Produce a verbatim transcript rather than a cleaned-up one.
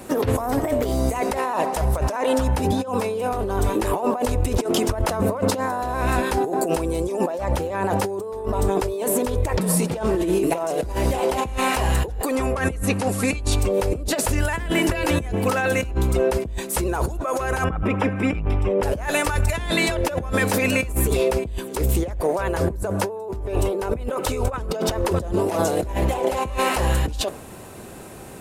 Dada, tafadhali nipigie umeiona, naomba nipigie ukipata vocha. Huku mwenye nyumba yake anakuruma, miezi mitatu sijamlipa. Huku nyumbani sikufichi, nje silali ndani ya kulaliki. Sina huba wala mapikipiki, na yale magari yote wamefilisi. Wifi yako wanauza pombe, na mimi ndo kiwanja cha kutanua.